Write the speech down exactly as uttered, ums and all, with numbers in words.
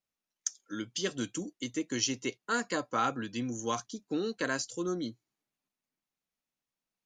Le pire de tout était que j'étais incapable d'émouvoir quiconque à l'astronomie.